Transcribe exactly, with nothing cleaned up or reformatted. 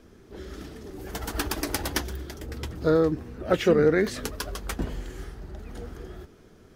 А чорний рис?